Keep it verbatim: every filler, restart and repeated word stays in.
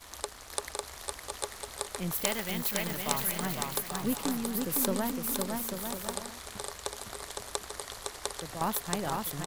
Instead of entering the boss hideout, we can use the select select select the boss hideout.